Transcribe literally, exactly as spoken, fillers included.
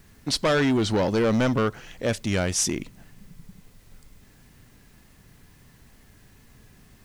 inspire you as well. They're a member F D I C.